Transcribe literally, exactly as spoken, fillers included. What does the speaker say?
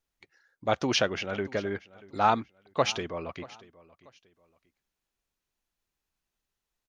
Bár túlságosan előkelő, lám, kastélyban lakik.